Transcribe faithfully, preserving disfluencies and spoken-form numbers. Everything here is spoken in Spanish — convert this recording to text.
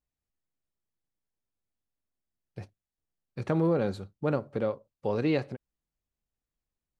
Es- Está muy bueno eso. Bueno, pero podrías